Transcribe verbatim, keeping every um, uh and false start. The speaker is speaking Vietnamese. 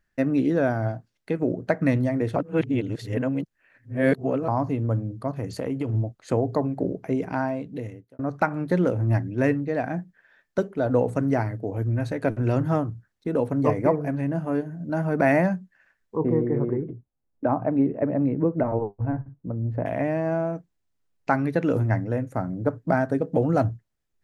Em nghĩ là cái vụ tách nền như anh đề xuất với điện lực sẽ đồng ý. Ờ, của nó thì mình có thể sẽ dùng một số công cụ a i để cho nó tăng chất lượng hình ảnh lên cái đã, tức là độ phân giải của hình nó sẽ cần lớn hơn, chứ độ phân giải Ok, gốc em thấy nó hơi nó hơi bé. ok, Thì ok, hợp lý. đó, em nghĩ em em nghĩ bước đầu ha, mình sẽ tăng cái chất lượng hình ảnh lên khoảng gấp ba tới gấp bốn lần.